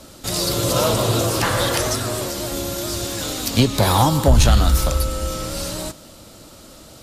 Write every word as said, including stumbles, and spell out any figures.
ये पैगाम पहुंचाना था।